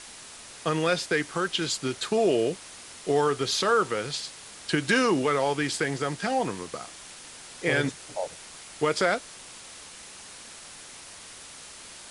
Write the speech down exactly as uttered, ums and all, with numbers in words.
unless they purchase the tool or the service to do what all these things I'm telling them about. And what's that?